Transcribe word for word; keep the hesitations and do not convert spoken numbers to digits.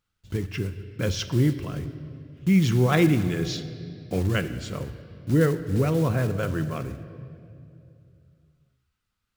Picture, best screenplay. He's writing this already, so we're well ahead of everybody.